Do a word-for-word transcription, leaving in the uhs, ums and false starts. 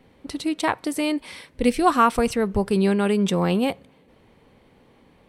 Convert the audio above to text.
to two chapters in. But if you're halfway through a book and you're not enjoying it,